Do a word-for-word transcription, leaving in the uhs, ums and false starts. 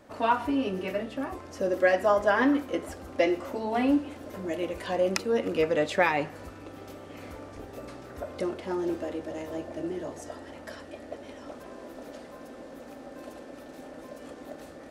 Coffee and give it a try. So the bread's all done. It's been cooling. I'm ready to cut into it and give it a try. Don't tell anybody, but I like the middle, so I'm gonna cut in the middle.